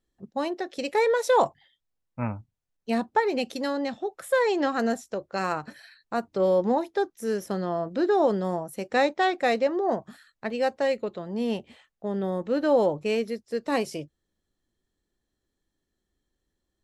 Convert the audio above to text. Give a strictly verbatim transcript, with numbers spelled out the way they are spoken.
ポイント切り替えましょう。うん。やっぱりね、昨日ね、北斎の話とか、あともう一つ、その武道の世界大会でもありがたいことに、この武道芸術大使